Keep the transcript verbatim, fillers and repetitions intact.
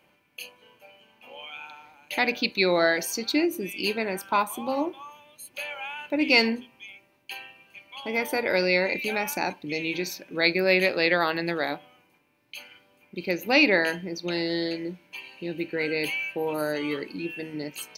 Try to keep your stitches as even as possible. But again, like I said earlier, if you mess up, then you just regulate it later on in the row. Because later is when you'll be graded for your evenness